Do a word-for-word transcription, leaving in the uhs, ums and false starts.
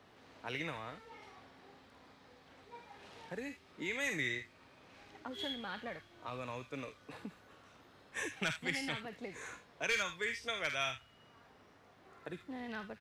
అలిగినావా? అరే ఏమైంది? అవసరం మాట్లాడు. అగో నవ్వుతున్నావు. నవ్వేసినావు. అరే నవ్వేసినావు కదా. అరే